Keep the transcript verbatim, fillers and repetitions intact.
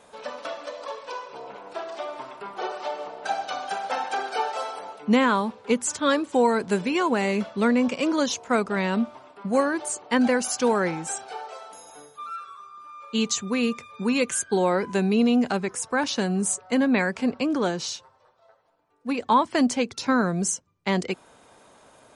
Now, it's time for the V O A Learning English program, Words and Their Stories. Each week, we explore the meaning of expressions in American English. We often take terms and